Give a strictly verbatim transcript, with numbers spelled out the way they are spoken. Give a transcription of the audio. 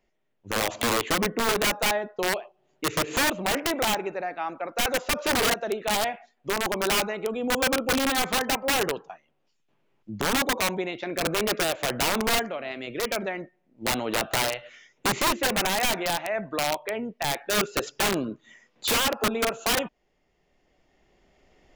Velocity ratio भी to हो जाता है, तो इसे फोर्स मल्टीप्लायर की तरह काम करता है। तो सबसे बढ़िया तरीका है दोनों को मिला दें, क्योंकि मूवेबल पुली में एफर्ट अपवर्ड होता है, दोनों को कॉम्बिनेशन कर देंगे तो एफर्ट डाउनवर्ड और M A greater than one हो जाता है। इसी से बनाया गया है ब्लॉक एंड टैकल सिस्टम। चार पुली और फाइव